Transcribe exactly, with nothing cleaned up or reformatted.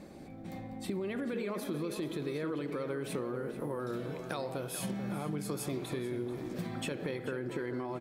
See, when everybody else was listening to the Everly Brothers or, or Elvis, I was listening to Chet Baker and Jerry Mulligan.